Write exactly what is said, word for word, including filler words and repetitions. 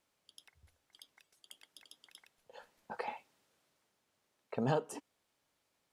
Okay. Come out.